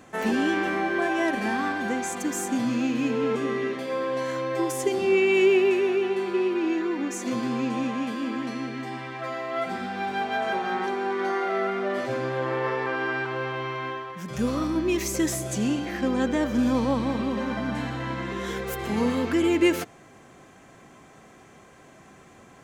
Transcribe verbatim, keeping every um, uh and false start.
Ты моя радость, усни, усни, усни. В доме все стихло давно, в погребе в